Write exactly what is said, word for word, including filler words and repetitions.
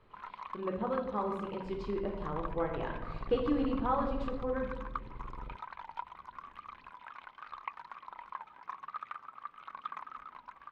From the Public Policy Institute of California, K Q E D politics reporter.